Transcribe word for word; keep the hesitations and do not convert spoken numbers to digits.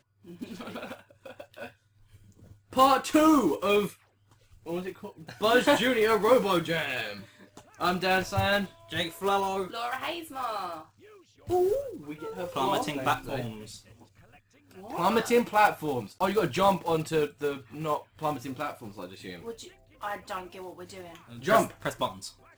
Part two of what was it called? Buzz Junior RoboJam. I'm Dan Sand, Jake Flello, Laura Hasemore. Ooh, we get her plummeting platforms. What? Plummeting platforms. Oh, you got to jump onto the not plummeting platforms, I'd assume. Would you? I don't get what we're doing. Jump. Press, press buttons.